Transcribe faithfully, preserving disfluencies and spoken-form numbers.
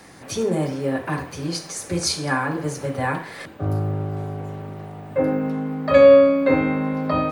tineri artiști speciali, veți vedea.